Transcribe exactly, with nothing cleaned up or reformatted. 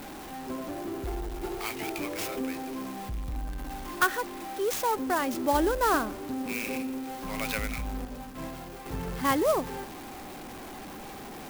আহা কি সারপ্রাইজ বলো না। বলা যাবে না। হ্যালো